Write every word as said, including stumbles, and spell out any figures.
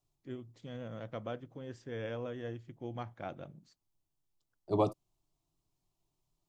Eu tinha acabado de conhecer ela e aí ficou marcada a música. Eu boto